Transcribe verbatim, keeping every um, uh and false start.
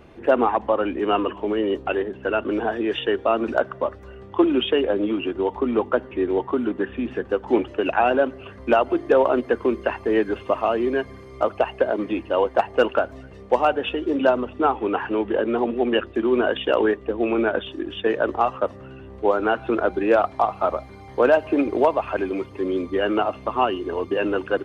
كما عبر الإمام الخميني عليه السلام إنها هي الشيطان الأكبر. كل شيء يوجد وكل قتل وكل دسيسة تكون في العالم لابد وأن تكون تحت يد الصهاينة أو تحت أمريكا وتحت الغرب، وهذا شيء لامسناه نحن بأنهم هم يقتلون أشياء ويتهمون شيئا آخر وناس أبرياء آخر، ولكن وضح للمسلمين بأن الصهاينة وبأن الغرب